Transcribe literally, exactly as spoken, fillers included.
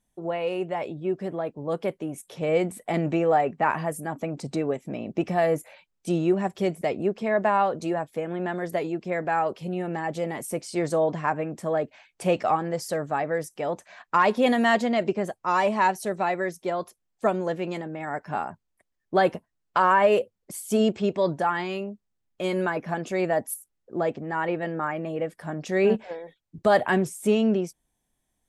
way that you could like look at these kids and be like, that has nothing to do with me? Because do you have kids that you care about? Do you have family members that you care about? Can you imagine at six years old having to like take on this survivor's guilt? I can't imagine it because I have survivor's guilt from living in America. Like I see people dying in my country that's like not even my native country, mm-hmm. but I'm seeing these